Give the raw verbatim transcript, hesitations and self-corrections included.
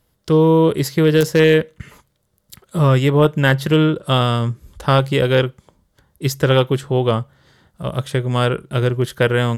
तो इसकी वजह से ये बहुत नेचुरल था कि अगर इस तरह का कुछ होगा, अक्षय कुमार अगर कुछ कर रहे होंगे